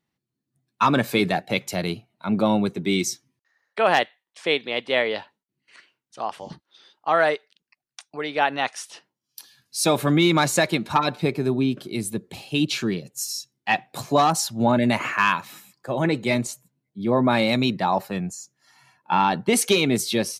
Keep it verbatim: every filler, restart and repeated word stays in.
I'm going to fade that pick, Teddy. I'm going with the Bees. Go ahead. Fade me. I dare you. It's awful. All right. What do you got next? So for me, my second pod pick of the week is the Patriots at plus one and a half going against your Miami Dolphins. Uh, this game is just